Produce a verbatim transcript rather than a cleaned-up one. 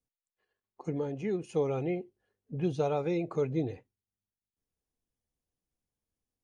Kurmancî û Soranî du zaraveyên Kurdî ne.